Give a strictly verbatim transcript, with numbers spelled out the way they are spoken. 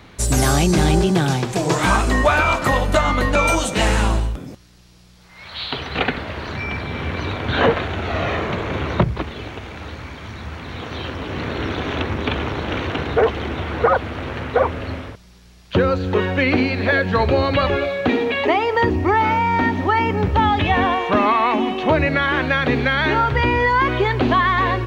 nine ninety-nine. For hot and wild, call Domino's now. Just for feet, had your warm-up. Famous brands waiting for you. From twenty-nine ninety-nine.